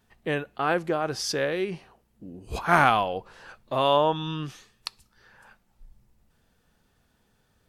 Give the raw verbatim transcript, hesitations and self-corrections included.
And I've got to say, wow. Um,